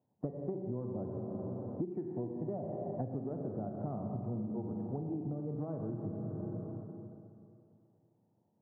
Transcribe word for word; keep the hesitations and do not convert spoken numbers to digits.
that fit your budget. Get your quote today at Progressive dot com to join the over twenty-eight million drivers who